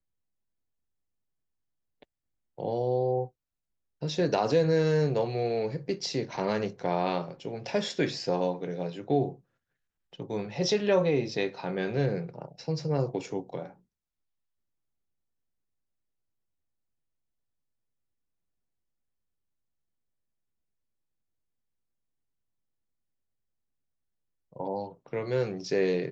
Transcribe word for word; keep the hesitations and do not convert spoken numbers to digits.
어, 사실 낮에는 너무 햇빛이 강하니까 조금 탈 수도 있어. 그래가지고 조금 해질녘에 이제 가면은 아, 선선하고 좋을 거야. 어, 그러면 이제